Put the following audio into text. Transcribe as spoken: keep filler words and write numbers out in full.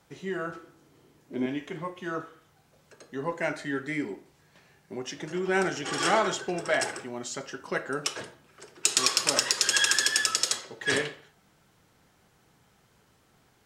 here, and then you can hook your your hook onto your D-loop. And what you can do then is you can draw this bowl back. You want to set your clicker for a click. Okay.